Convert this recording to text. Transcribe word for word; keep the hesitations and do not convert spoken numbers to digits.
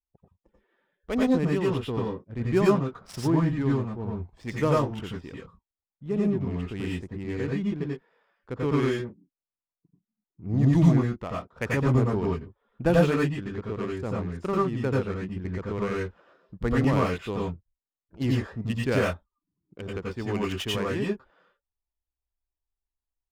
Понятное дело, что ребенок, свой ребенок, он всегда лучше всех. Я не думаю, что есть такие родители, которые не думают так, хотя бы на долю. Даже родители, которые самые строгие, даже родители, которые понимают, что их дитя — это всего лишь человек,